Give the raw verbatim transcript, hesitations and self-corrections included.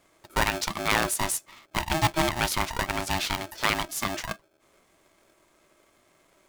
according to analysis by independent research organization Climate Central.